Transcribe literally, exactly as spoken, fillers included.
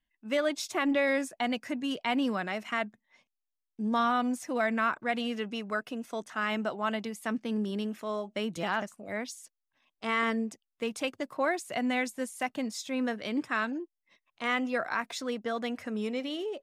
village tenders, and it could be anyone. I've had moms who are not ready to be working full time but want to do something meaningful. They take yes. the course and they take the course and there's this second stream of income and you're actually building community